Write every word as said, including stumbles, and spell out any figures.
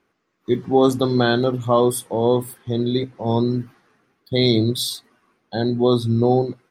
It was the manor house of Henley-on-Thames and was known